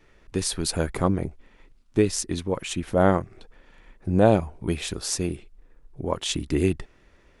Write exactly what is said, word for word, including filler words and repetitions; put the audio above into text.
This was her coming. This is what she found. And now we shall see what she did.